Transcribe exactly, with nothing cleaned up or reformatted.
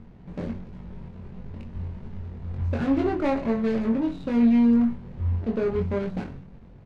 So I'm going to go over and I'm going to show you Adobe Photoshop.